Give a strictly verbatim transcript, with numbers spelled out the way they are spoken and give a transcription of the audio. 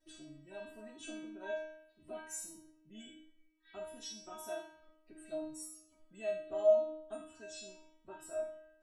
tun. Wir haben vorhin schon gehört, wachsen, wie am frischen Wasser gepflanzt, wie ein Baum am frischen Wasser.